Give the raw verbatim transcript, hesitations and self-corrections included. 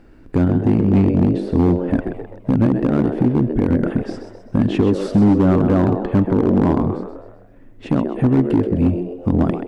God, they made me so happy, and I doubt if even paradise, that shall smooth out all temporal wrongs, shall ever give me the light